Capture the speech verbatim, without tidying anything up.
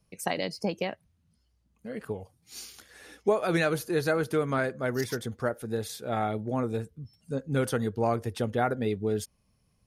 excited to take it. Very cool. Well, I mean, I was as I was doing my, my research and prep for this, uh, one of the, the notes on your blog that jumped out at me was